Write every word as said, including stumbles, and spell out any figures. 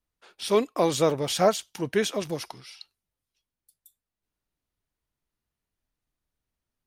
Són els herbassars propers als boscos.